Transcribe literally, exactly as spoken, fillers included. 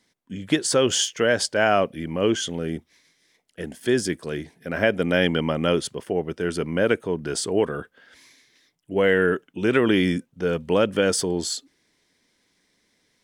you get so stressed out emotionally and physically, and I had the name in my notes before, but there's a medical disorder where literally the blood vessels